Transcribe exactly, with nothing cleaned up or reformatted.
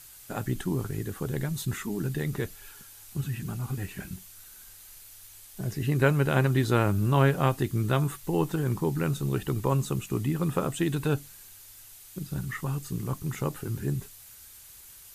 Abiturrede vor der ganzen Schule denke, muss ich immer noch lächeln. Als ich ihn dann mit einem dieser neuartigen Dampfboote in Koblenz in Richtung Bonn zum Studieren verabschiedete, mit seinem schwarzen Lockenschopf im Wind,